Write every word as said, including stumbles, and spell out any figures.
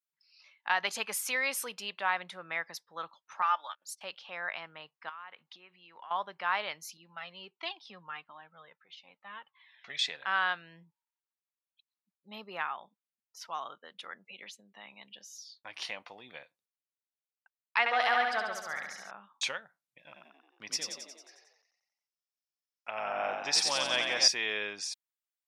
Uh, they take a seriously deep dive into America's political problems. Take care and may God give you all the guidance you might need. Thank you, Michael. I really appreciate that. Appreciate it. Um, maybe I'll swallow the Jordan Peterson thing and just... I can't believe it. I, li- I like Douglas Murray, so... Sure. Yeah. Me too. Me too. Uh, this, this one, one, I guess, is